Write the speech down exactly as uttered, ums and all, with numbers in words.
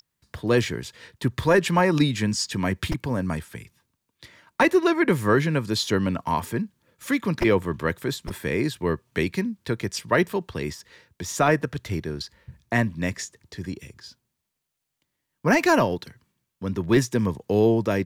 pleasures, to pledge my allegiance to my people and my faith. I delivered a version of the sermon often, frequently over breakfast buffets where bacon took its rightful place beside the potatoes and next to the eggs. When I got older, when the wisdom of old ideas